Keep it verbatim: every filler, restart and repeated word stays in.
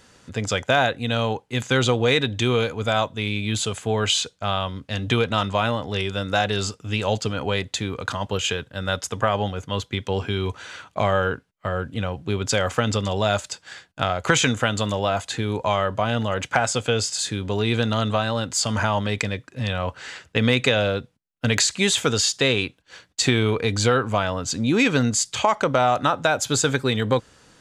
and things like that, you know, if there's a way to do it without the use of force um, and do it nonviolently, then that is the ultimate way to accomplish it. And that's the problem with most people who are, are you know, we would say our friends on the left, uh, Christian friends on the left, who are by and large pacifists, who believe in nonviolence, somehow make an, you know, they make a an excuse for the state to exert violence. And you even talk about, not that specifically in your book,